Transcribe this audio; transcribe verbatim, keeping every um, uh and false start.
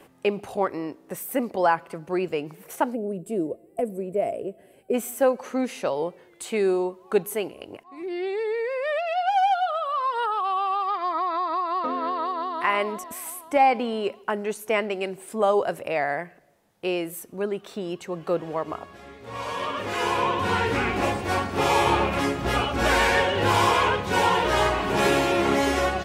important the simple act of breathing, something we do every day, is so crucial to good singing. And steady understanding and flow of air is really key to a good warm-up.